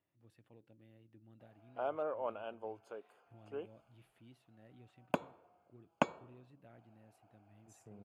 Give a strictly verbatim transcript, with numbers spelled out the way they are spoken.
Você falou também aí do mandarino. Hammer on anvil, take three. Difícil, né? E eu sempre tenho curiosidade, né? Assim também. Você Sim.